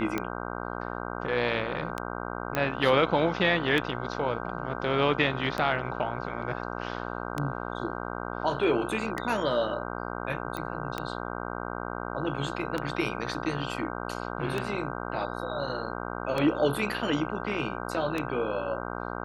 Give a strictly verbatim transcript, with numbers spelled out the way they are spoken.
毕竟。对，那有的恐怖片也是挺不错的，什么德州电锯杀人狂什么的。嗯，是。哦，对，我最近看了，哎，我最近看那叫什么？哦，那不是电，那不是电影，那是电视剧。我最近打算，呃，我最近看了一部电影，叫那个